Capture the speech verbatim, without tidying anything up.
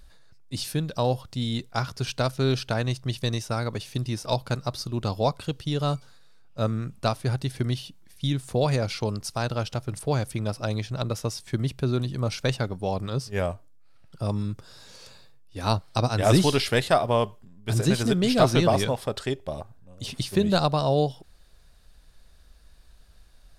Ich finde auch, die achte Staffel steinigt mich, wenn ich sage, aber ich finde, die ist auch kein absoluter Rohrkrepierer. Ähm, dafür hat die für mich viel vorher schon, zwei, drei Staffeln vorher fing das eigentlich schon an, dass das für mich persönlich immer schwächer geworden ist. Ja. Ähm, ja, aber an ja, sich... Ja, es wurde schwächer, aber bis Ende der siebten Staffel war es noch vertretbar. Ich, ich finde mich. aber auch,